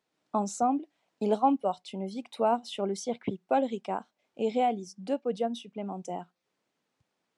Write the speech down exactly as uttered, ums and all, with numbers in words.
Ensemble, ils remportent une victoire sur le circuit Paul Ricard et réalisent deux podiums supplémentaires.